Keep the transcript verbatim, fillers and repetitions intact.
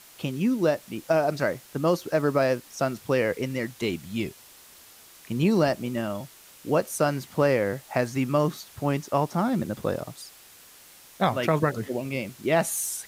Can you let me... Uh, I'm sorry. The most ever by a Suns player in their debut. Can you let me know what Suns player has the most points all time in the playoffs? Oh, like, Charles Barkley. One game. Yes.